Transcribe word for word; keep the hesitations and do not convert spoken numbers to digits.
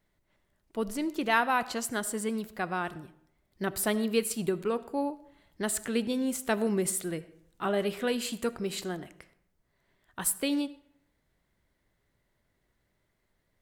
Podzim ti dává čas na sezení v kavárně, na psaní věcí do bloku, na sklidnění stavu mysli, ale rychlejší tok myšlenek. A stejně